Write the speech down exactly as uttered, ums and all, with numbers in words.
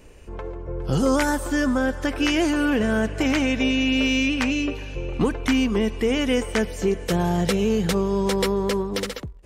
ओ आसमां तक ये उड़ा तेरी, मुट्ठी में तेरे सब सितारे हो।